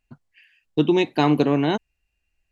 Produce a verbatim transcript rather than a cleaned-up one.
तो तुम एक काम करो ना,